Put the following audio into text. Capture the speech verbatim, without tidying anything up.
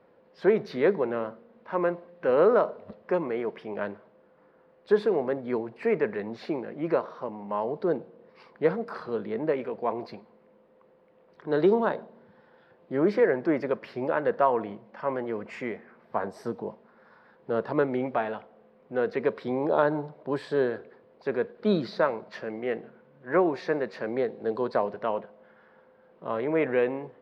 所以结果呢，他们得了更没有平安。这是我们有罪的人性呢，一个很矛盾也很可怜的一个光景。那另外有一些人对这个平安的道理，他们有去反思过，那他们明白了，那这个平安不是这个地上层面肉身的层面能够找得到的啊、呃，因为人